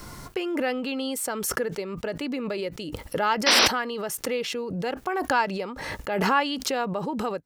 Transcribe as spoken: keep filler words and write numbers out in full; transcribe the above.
Ping रङ्गिणी संस्कृतिं प्रतिबिम्बयति। राजस्थानी वस्त्रेषु दर्पणकार्यं, कढ़ाई च बहु भवति।